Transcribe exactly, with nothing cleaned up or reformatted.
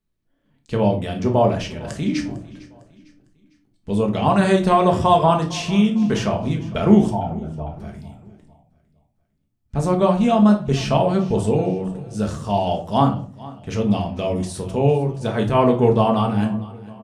که با گنج و با لشکر خویش بود. بزرگان هیتال و خاقان چین به شاهی برو خواند آفرین. پس آگاهی آمد به شاه بزرگ ز خاقان، که شد نامداری سترگ ز هیتال و گردانان